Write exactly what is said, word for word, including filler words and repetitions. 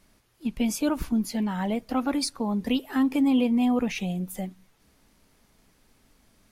Il pensiero funzionale trova riscontri anche nelle neuroscienze.